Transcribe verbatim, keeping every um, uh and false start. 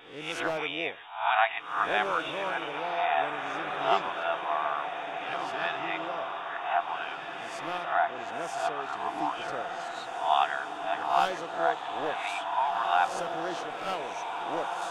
in the start of the war. Never ignoring the law when it is inconvenient. That is not who we are. It's not what is necessary to defeat the terrorists. The FISA court works. The separation of powers works.